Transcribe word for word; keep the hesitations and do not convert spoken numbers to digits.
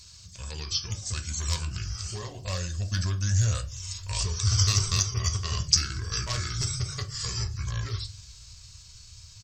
Uh, hello, Scott. Thank you for having me. Well, I hope you enjoyed being here. Uh, so, I do, I do. I love being here. Yes.